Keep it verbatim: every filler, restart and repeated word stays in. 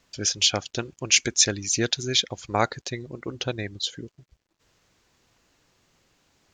Wirtschaftswissenschaften und spezialisierte sich auf Marketing und Unternehmensführung.